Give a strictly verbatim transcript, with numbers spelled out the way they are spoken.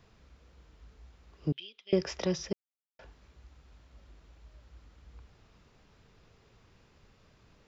Битва экстрасенсов.